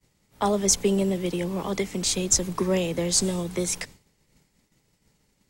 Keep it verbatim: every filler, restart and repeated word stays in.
All of us being in the video, we're all different shades of gray. There's no this